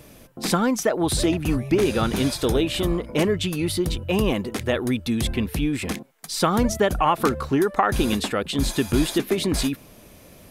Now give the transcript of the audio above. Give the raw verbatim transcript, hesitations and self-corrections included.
Signs that will save you big on installation, energy usage, and that reduce confusion. Signs that offer clear parking instructions to boost efficiency.